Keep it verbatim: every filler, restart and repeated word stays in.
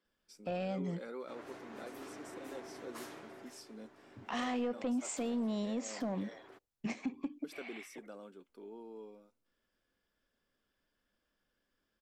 Senão é, era, era a oportunidade de se satisfazer difícil, né? Ah, eu Não, pensei nisso. É, é, tô estabelecida lá onde eu tô.